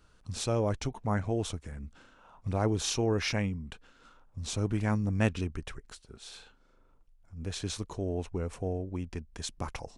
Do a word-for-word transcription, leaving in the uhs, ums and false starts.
And so I took my horse again, and I was sore ashamed, and so began the medley betwixt us. And this is the cause wherefore we did this battle.